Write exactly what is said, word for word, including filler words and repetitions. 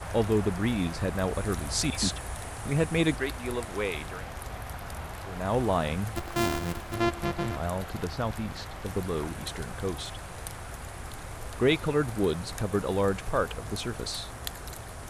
Although the breeze had now utterly ceased, we had made a great deal of way during we were now lying a mile to the southeast of the low eastern coast. Gray-colored woods covered a large part of the surface.